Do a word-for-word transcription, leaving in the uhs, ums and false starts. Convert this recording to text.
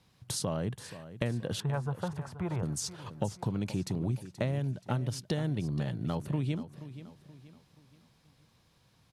side, and she has the first experience of communicating with and understanding men. Now, through him,